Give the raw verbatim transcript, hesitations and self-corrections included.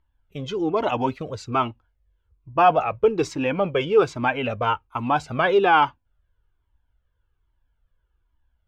In ji Umaru abokin Usman, babu abin da Suleiman bai yi wa Sama'ila ba, amma Sama'ila